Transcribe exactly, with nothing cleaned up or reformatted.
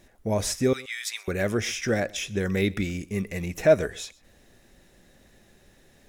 while still using whatever stretch there may be in any tethers.